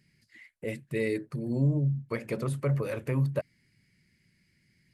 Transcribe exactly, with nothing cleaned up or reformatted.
Este, tú, pues, ¿qué otro superpoder te gusta?